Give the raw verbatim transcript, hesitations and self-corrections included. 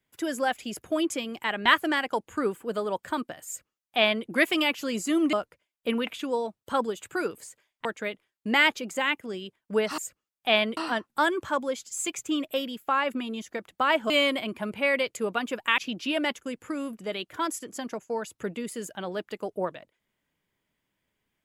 To his left, he's pointing at a mathematical proof with a little compass. And Griffin actually zoomed in a book in which actual published proofs, portrait, match exactly with an, an unpublished sixteen eighty-five manuscript by Hooke and compared it to a bunch of actually geometrically proved that a constant central force produces an elliptical orbit.